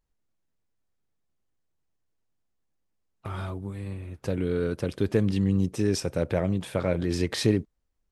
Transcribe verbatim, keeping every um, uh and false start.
Ah ouais, t'as le, t'as le totem d'immunité, ça t'a permis de faire les excès les